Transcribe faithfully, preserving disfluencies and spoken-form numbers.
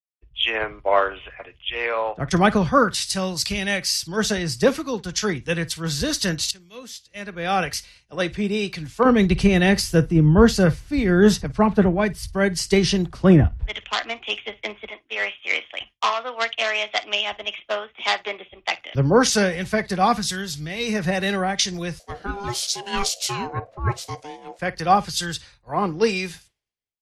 gym, bars at a jail. Doctor Michael Hurt tells K N X MRSA is difficult to treat, that it's resistant to most antibiotics. L A P D confirming to K N X that the MRSA fears have prompted a widespread station cleanup. The department takes this incident very seriously. All the work areas that may have been exposed have been disinfected. The MRSA-infected officers may have had interaction with... C B S two reports that the infected officers are on leave